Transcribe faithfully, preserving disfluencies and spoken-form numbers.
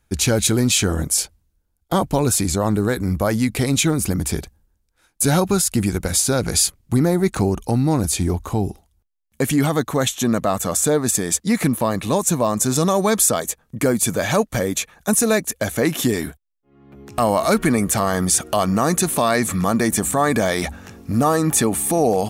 The Churchill Insurance. Our policies are underwritten by U K Insurance Limited. To help us give you the best service, we may record or monitor your call. If you have a question about our services, you can find lots of answers on our website. Go to the help page and select F A Q. Our opening times are nine to five Monday to Friday, nine till four